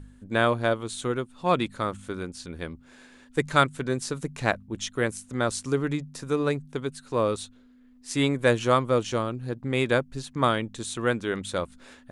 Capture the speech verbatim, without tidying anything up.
now have a sort of haughty confidence in him, the confidence of the cat which grants the mouse liberty to the length of its claws. Seeing that Jean Valjean had made up his mind to surrender himself,